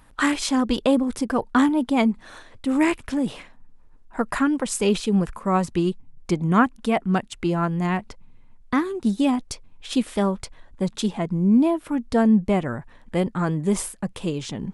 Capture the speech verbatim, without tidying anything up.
I shall be able to go on again directly. Her conversation with Crosby did not get much beyond that, and yet she felt that she had never done better than on this occasion.